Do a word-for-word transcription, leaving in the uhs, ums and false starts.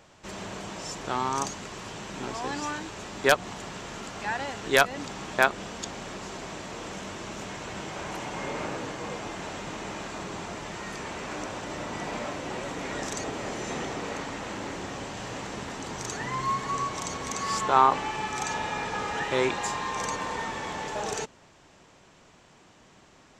Stop. All in one? Yep. Got it? Yep. Good? Yep. Stop. Eight.